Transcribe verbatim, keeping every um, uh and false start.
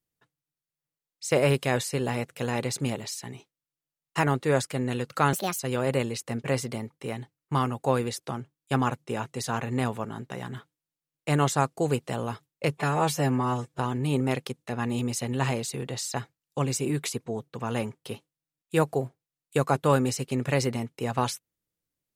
Se ei käy sillä hetkellä edes mielessäni. Hän on työskennellyt kansliassa jo edellisten presidenttien, Mauno Koiviston ja Martti Ahtisaaren neuvonantajana. En osaa kuvitella, että asemaltaan niin merkittävän ihmisen läheisyydessä olisi yksi puuttuva lenkki. Joku, joka toimisikin presidenttiä vastaan.